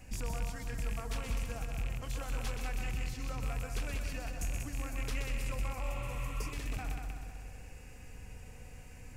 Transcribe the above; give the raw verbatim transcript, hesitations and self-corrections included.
So I treat it till my wings up. I'm trying to whip my dick and shoot off like a slingshot. We run the game, so my whole